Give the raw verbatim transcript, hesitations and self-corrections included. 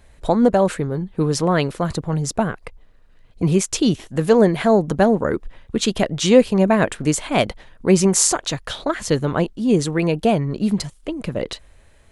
upon the belfryman, who was lying flat upon his back. In his teeth the villain held the bell rope, which he kept jerking about with his head, raising such a clatter that my ears ring again even to think of it.